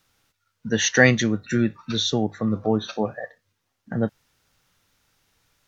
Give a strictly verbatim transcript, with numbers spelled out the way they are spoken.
The stranger withdrew the sword from the boy's forehead, and the